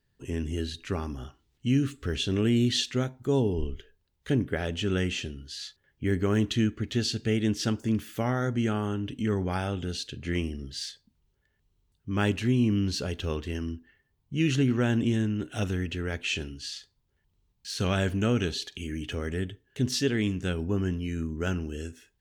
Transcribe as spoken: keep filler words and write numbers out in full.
in his drama. You've personally struck gold. Congratulations. You're going to participate in something far beyond your wildest dreams. My dreams, I told him, usually run in other directions. So I've noticed, he retorted, considering the woman you run with.